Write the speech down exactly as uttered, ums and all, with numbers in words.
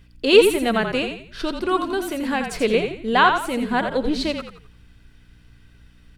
এই সিনেমাতে শত্রুঘ্ন সিনহার ছেলে লাভ সিনহার অভিষেক।